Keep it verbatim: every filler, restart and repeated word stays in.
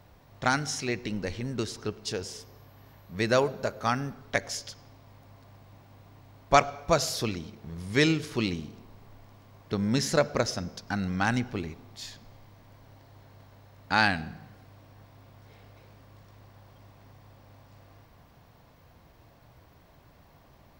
translating the Hindu scriptures without the context, purposefully, willfully, to misrepresent and manipulate. And